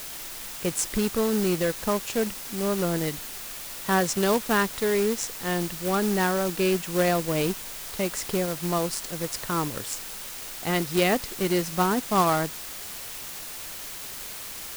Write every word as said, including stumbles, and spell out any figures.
its people neither cultured nor learned, has no factories, and one narrow-gauge railway takes care of most of its commerce. And yet it is by far